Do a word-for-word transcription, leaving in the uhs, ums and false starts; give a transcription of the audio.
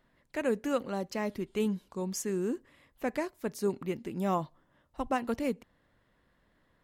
Các đối tượng là chai thủy tinh, gốm sứ và các vật dụng điện tử nhỏ. Hoặc bạn có thể